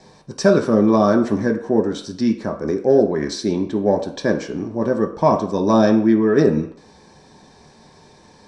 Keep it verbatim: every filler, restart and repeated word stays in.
The telephone line from headquarters to D Company always seemed to want attention, whatever part of the line we were in.